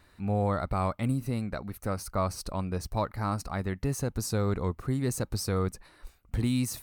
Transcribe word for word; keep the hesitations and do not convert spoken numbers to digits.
more about anything that we've discussed on this podcast, either this episode or previous episodes, please